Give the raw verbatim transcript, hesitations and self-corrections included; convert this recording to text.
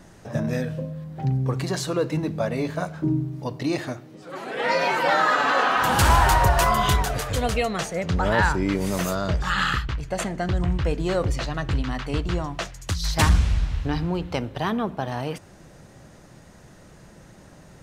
Atender, porque ella solo atiende pareja o trieja. Yo no quiero más, ¿eh? Pará. No, sí, uno más. Ah, estás entrando en un periodo que se llama climaterio. Ya. ¿No es muy temprano para esto?